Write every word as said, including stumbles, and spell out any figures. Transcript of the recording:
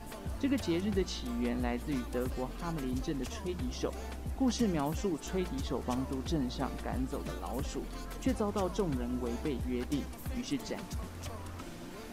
这个节日的起源来自于德国哈姆林镇的吹笛手。故事描述吹笛手帮助镇上赶走了老鼠，却遭到众人违背约定，于是斩